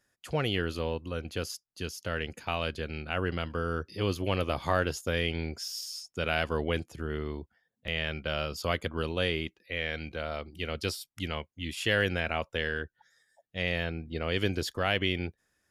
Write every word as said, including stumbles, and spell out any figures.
twenty years old and just, just starting college. And I remember it was one of the hardest things that I ever went through. And uh, so I could relate and, uh, you know, just, you know, you sharing that out there and, you know, even describing